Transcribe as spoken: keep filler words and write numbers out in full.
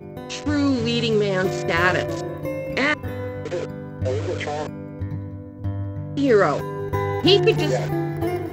true leading man status. And hero. He could just